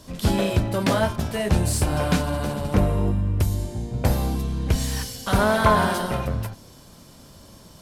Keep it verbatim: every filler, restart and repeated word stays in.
きっと待ってるさ。ああ